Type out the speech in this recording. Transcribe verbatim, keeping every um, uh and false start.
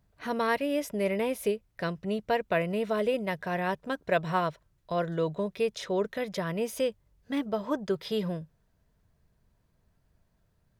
हमारे इस निर्णय से कंपनी पर पड़ने वाले नकारात्मक प्रभाव और लोगों के छोड़ कर जाने से मैं बहुत दुखी हूँ।